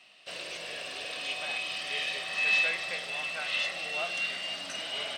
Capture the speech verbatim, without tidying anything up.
It, it, it, those take a long time to spool up.